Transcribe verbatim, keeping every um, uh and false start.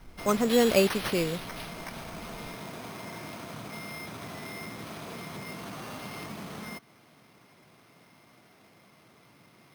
one hundred eighty-two.